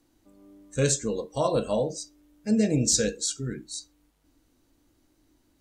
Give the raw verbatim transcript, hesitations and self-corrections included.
First drill the pilot holes and then insert the screws.